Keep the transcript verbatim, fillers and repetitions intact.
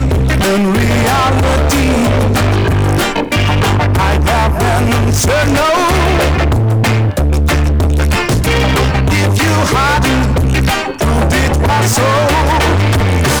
in reality. I have answered no. If you hadn't proved it was so,